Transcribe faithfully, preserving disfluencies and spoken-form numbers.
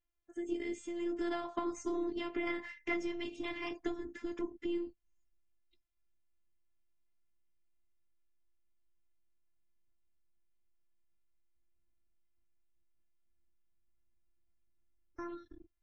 自己的心灵得到放松，要不然感觉每天还都很特种兵。啊